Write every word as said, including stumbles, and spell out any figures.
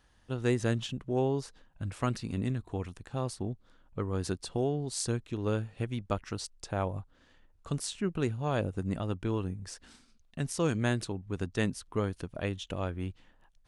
Out of these ancient walls, and fronting an inner court of the castle, arose a tall, circular, heavy buttressed tower, considerably higher than the other buildings, and so mantled with a dense growth of aged ivy